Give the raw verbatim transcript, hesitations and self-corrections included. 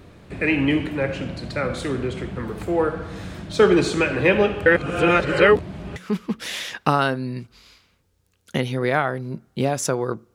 Any new connections to town sewer district number four, serving the Cementon Hamlet. um, and here we are. Yeah, so we're